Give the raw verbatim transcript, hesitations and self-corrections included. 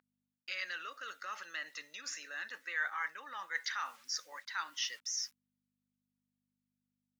In a local government in New Zealand, there are no longer towns or townships.